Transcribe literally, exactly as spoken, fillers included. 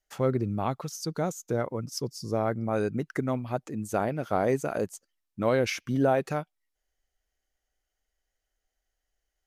Folge den Markus zu Gast, der uns sozusagen mal mitgenommen hat in seine Reise als neuer Spielleiter